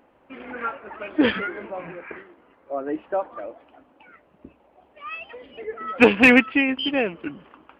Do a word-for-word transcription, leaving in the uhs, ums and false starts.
Oh, they stopped though. They were chasing him.